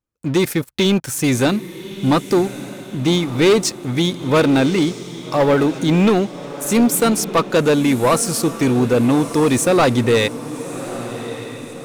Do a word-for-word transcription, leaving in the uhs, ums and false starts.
The fifteenth season ಮತ್ತು the wage V ವರ್ನಲ್ಲಿ ಅವಳು ಇನ್ನೂ ಸಿಂಪ್ಸನ್ಸ್ ಪಕ್ಕದಲ್ಲಿ ವಾಸಿಸುತ್ತಿರುವುದನ್ನು ತೋರಿಸಲಾಗಿದೆ.